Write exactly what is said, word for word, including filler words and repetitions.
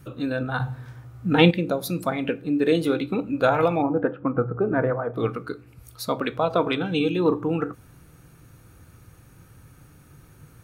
இந்த nineteen thousand five hundred இந்த range வரைக்கும் தாராளமாக வந்து டச் பண்ணுறதுக்கு நிறைய வாய்ப்புகள் இருக்குது. ஸோ அப்படி பார்த்தோம் அப்படின்னா நியர்லி ஒரு டூ ஹண்ட்ரட்